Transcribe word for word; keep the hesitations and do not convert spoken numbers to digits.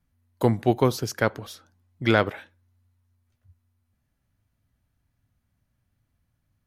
Con pocos escapos, glabra.